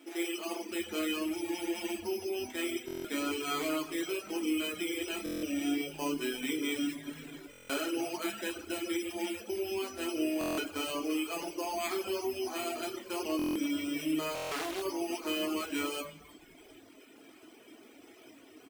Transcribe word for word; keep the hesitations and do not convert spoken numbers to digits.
في الأرض فينظروا كيف كان عاقبة الذين من قبلهم كانوا أشد منهم قوة وأثاروا الأرض وعمروها أكثر مما عمروها وجاءوا